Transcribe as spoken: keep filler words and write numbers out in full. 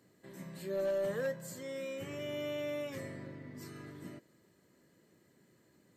dry your tears.